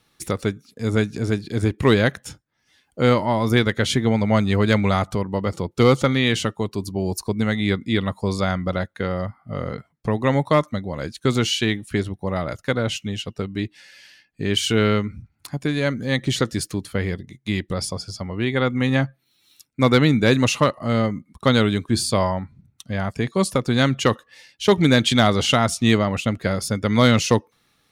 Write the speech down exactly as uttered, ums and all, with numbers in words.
Tehát egy, ez, egy, ez, egy, ez egy projekt. Az érdekessége, mondom, annyi, hogy emulátorba be tudod tölteni, és akkor tudsz bóckodni, meg ír, írnak hozzá emberek programokat, meg van egy közösség, Facebookon rá lehet keresni, és a többi. És hát egy ilyen, ilyen kis letisztult fehér gép lesz, azt hiszem, a végeredménye. Na de mindegy, most ha, kanyarodjunk vissza a játékhoz, tehát hogy nem csak sok mindent csinál az a srác, nyilván most nem kell szerintem nagyon sok